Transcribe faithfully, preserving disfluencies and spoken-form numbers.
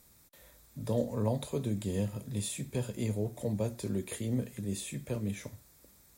Dans l'entre-deux-guerres, les super-héros combattent le crime et les super-méchants.